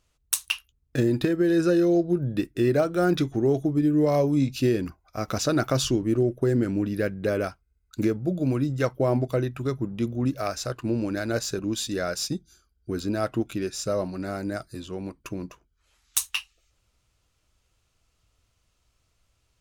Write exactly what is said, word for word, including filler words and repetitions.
Enteebereza y'obudde eraga nti ku lwokubiri lwa wiiki eno akasana kasuubirwa okwememulira ddala ng'ebbugumu lijja kwambuka lituuke ku diguli asatu mu munaana Selusiyasi we zinaatuukira essaawa munaana ez'omu ttuntu.